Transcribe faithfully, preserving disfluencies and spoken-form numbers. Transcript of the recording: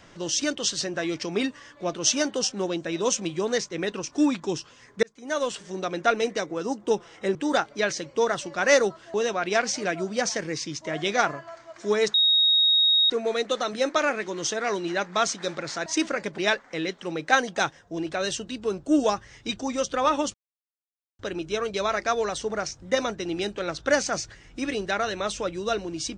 doscientos sesenta y ocho mil cuatrocientos noventa y dos millones de metros cúbicos, destinados fundamentalmente a acueducto, el Tura y al sector azucarero. Puede variar si la lluvia se resiste a llegar. Fue este un momento también para reconocer a la Unidad Básica Empresarial Cifra Queprial Electromecánica, única de su tipo en Cuba, y cuyos trabajos permitieron llevar a cabo las obras de mantenimiento en las presas y brindar además su ayuda al municipio.